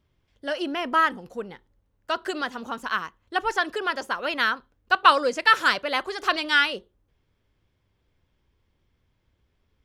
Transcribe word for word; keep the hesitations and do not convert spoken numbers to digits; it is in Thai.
แล้วอีแม่บ้านของคุณเนี่ยก็ขึ้นมาทำความสะอาดแล้วพอฉันขึ้นมาจากสระว่ายน้ำกระเป๋าหลุยส์ฉันก็หายไปแล้วคุณจะทำยังไง